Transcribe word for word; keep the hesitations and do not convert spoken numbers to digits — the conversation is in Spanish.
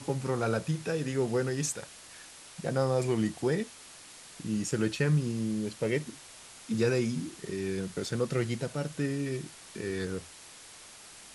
compro la latita y digo, bueno, ahí está. Ya nada más lo licué y se lo eché a mi espagueti. Y ya de ahí, eh, pues en otra ollita aparte, eh,